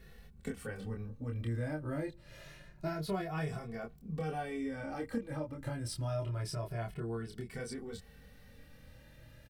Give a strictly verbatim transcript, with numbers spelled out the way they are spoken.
good friends wouldn't wouldn't do that, right? Uh, so I, I hung up, but I uh, I couldn't help but kind of smile to myself afterwards, because it was